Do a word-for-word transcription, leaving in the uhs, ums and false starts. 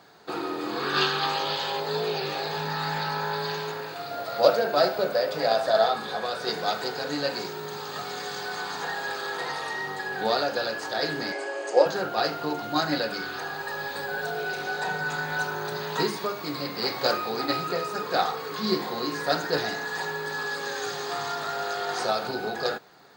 Water bike पर बैठे आसाराम हवा से बातें करने लगे। वो अलग अलग स्टाइल में वाटर बाइक को घुमाने लगे। इस वक्त इन्हें देखकर कोई नहीं कह सकता कि ये कोई संत हैं। साधु होकर